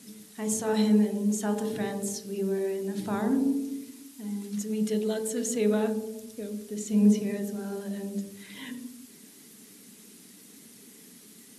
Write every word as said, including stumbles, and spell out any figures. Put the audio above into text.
I saw him in south of France. We were in a farm and we did lots of seva, you know, the sings here as well. And